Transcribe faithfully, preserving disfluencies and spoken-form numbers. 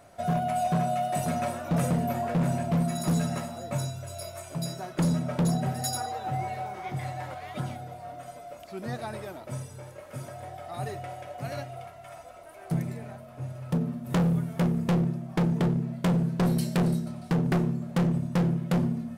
സുനിയെ കാണിക്കാനാ ആടി